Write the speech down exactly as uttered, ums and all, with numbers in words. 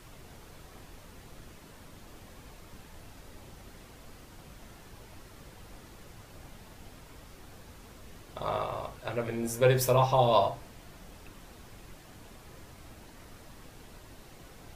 آه انا بالنسبه لي بصراحه